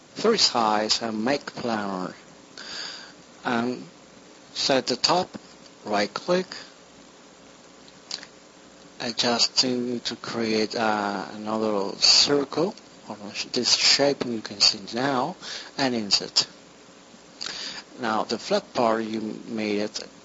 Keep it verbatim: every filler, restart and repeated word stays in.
First size a Make Planner, and set the top, right click, adjusting to create uh, another circle of this shape you can see now, and insert. Now the flat part you made it